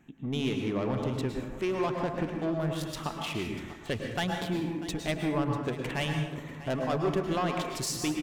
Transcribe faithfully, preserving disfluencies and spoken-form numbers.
near you. I wanted to feel like I could almost touch you. So thank you to everyone that came. Um, I would have liked to speak